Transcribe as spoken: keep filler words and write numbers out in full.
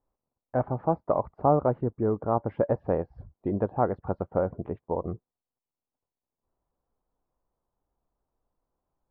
Er verfasste auch zahlreiche biographische Essays, die in der Tagespresse veröffentlicht wurden.